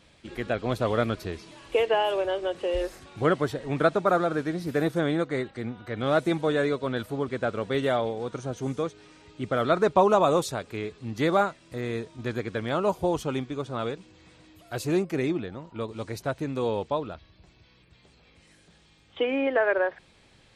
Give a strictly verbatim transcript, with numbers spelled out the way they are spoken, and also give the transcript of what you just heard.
¿Qué tal? ¿Cómo estás? Buenas noches. ¿Qué tal? Buenas noches. Bueno, pues un rato para hablar de tenis y tenis femenino, que, que, que no da tiempo, ya digo, con el fútbol que te atropella o otros asuntos. Y para hablar de Paula Badosa, que lleva, eh, desde que terminaron los Juegos Olímpicos, Anabel, ha sido increíble, ¿no? Lo, lo que está haciendo Paula. Sí, la verdad es